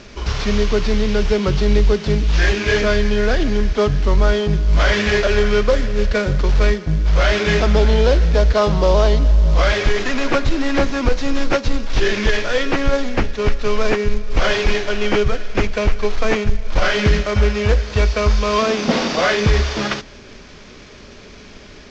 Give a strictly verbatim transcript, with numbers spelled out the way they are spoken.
Chini kwa chini nasema chini kwa chini. Raini raini mtoto maini. Alimebadilika kofaini. Amenileta kama waini. Chini kwa chini nasema chini kwa chini. Raini raini mtoto maini. Alimebadilika kofaini. Amenileta kama waini.